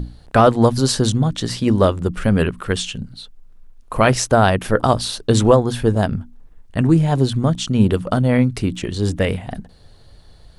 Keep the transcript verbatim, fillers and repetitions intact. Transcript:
God loves us as much as He loved the primitive Christians. Christ died for us as well as for them, and we have as much need of unerring teachers as they had.